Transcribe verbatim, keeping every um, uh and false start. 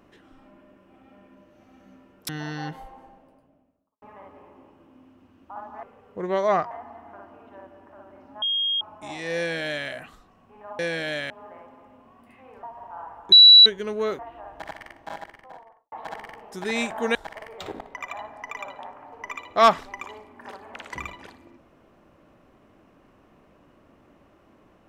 Hmm. What about that? Yeah. Yeah. Is it gonna work? To the grenade. Ah.